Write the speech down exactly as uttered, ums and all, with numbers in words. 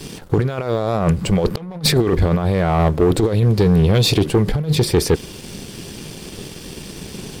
우리나라가 좀 어떤 방식으로 변화해야 모두가 힘든 이 현실이 좀 편해질 수 있을까?